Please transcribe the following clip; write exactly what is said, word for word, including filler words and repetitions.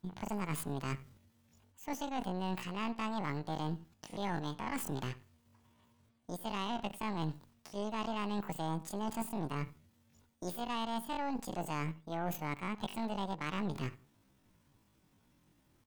퍼져나갔습니다. 소식을 듣는 가나안 땅의 왕들은 두려움에 떨었습니다. 이스라엘 백성은 길갈이라는 곳에 진을 쳤습니다. 이스라엘의 새로운 지도자 여호수아가 백성들에게 말합니다.